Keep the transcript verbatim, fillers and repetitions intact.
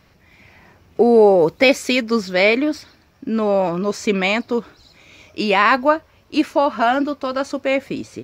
o tecidos velhos no, no cimento e água e forrando toda a superfície.